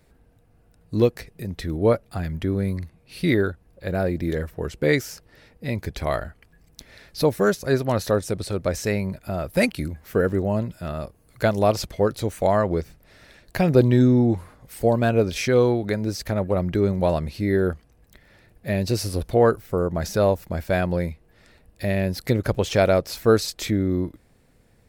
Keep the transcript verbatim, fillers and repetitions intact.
look into what I'm doing here at Al Udeid Air Force Base in Qatar. So first, I just want to start this episode by saying uh, thank you for everyone. Uh, gotten a lot of support so far with kind of the new format of the show. Again, this is kind of what I'm doing while I'm here. And just a support for myself, my family. And just give a couple of shout outs. First to